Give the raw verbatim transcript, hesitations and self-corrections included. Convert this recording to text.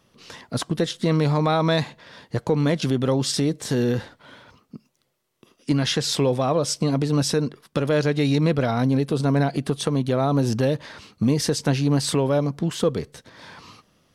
A skutečně my ho máme jako meč vybrousit, i naše slova, vlastně, aby jsme se v prvé řadě jimi bránili, to znamená i to, co my děláme zde, my se snažíme slovem působit.